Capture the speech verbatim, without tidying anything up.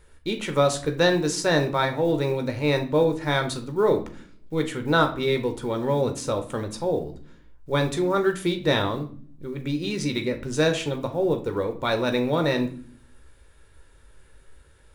Each of us could then descend by holding with the hand both halves of the rope, which would not be able to unroll itself from its hold. When two hundred feet down, it would be easy to get possession of the whole of the rope by letting one end